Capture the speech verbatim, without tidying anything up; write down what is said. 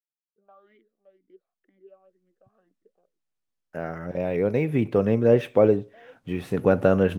Mas, mas isso teria mais muito hype, tá? Ah, é, eu nem vi, então nem me dá spoiler de cinquenta anos